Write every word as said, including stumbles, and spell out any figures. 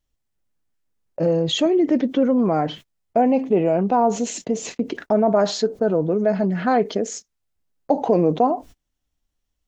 Ee, şöyle de bir durum var. Örnek veriyorum, bazı spesifik ana başlıklar olur ve hani herkes o konuda